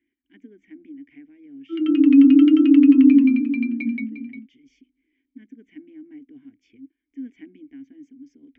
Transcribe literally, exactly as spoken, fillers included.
啊，这个产品的开发要有十个人来执行，一个专案团队来执行。那这个产品要卖多少钱？这个产品打算什么时候